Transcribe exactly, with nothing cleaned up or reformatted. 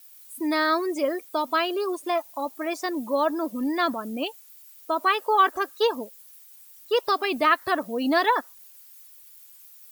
स्नाउन्जेल, तपाईँले उसलाई अपरेसन गर्नुहुन्न भन्ने तपाईँको अर्थ के हो? के तपाईँ डाक्टर होइन र?